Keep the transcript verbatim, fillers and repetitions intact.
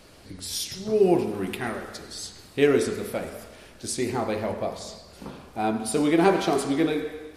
Extraordinary characters, heroes of the faith, to see how they help us. Um, so we're going to have a chance. We're going to